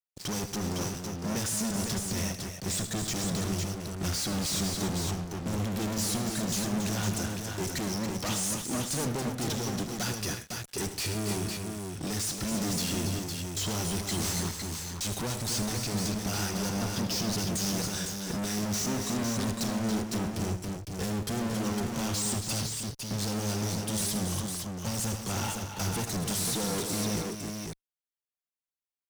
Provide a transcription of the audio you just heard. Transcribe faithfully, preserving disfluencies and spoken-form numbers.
Toi et pour nous, merci notre Père de ce que tu as donné, la solution pour nous. Nous nous bénissons que Dieu nous garde et que nous passe une très bonne période de Pâques et que l'Esprit de Dieu soit avec vous. Je crois que ce n'est qu'un départ, il y a beaucoup de choses à dire, mais il faut que nous retenions un peu, un peu nous n'allons pas sauter, nous allons aller doucement, pas à pas, avec douceur et